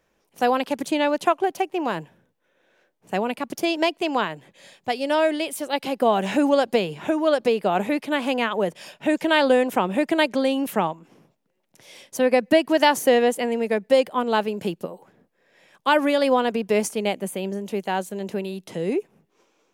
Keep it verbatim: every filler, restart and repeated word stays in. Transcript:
If they want a cappuccino with chocolate, take them one. If they want a cup of tea, make them one. But, you know, let's just, okay, God, who will it be? Who will it be, God? Who can I hang out with? Who can I learn from? Who can I glean from? So we go big with our service, and then we go big on loving people. I really want to be bursting at the seams in two thousand twenty-two.